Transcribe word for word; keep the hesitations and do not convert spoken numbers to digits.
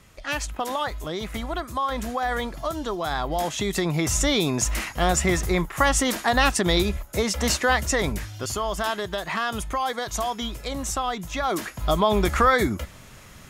Asked politely if he wouldn't mind wearing underwear while shooting his scenes, as his impressive anatomy is distracting. The source added that Ham's privates are the inside joke among the crew.